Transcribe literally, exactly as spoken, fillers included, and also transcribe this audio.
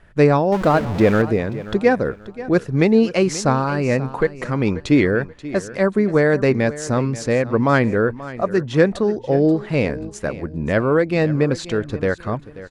They all got dinner then together, with many a sigh and quick-coming tear, as everywhere they met some sad reminder of the gentle old hands that would never again minister to their comfort.